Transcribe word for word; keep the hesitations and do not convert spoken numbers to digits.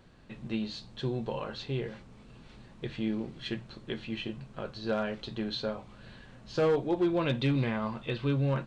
these toolbars here if you should if you should uh, desire to do so. So what we want to do now is we want